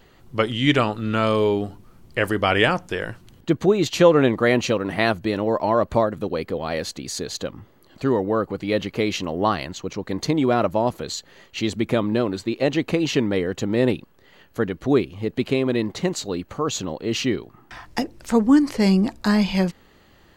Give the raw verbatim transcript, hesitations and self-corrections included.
but you don't know everybody out there. Dupui's children and grandchildren have been or are a part of the Waco I S D system. Through her work with the Education Alliance, which will continue out of office, she has become known as the education mayor to many. For Dupuy, it became an intensely personal issue. I, for one thing, I have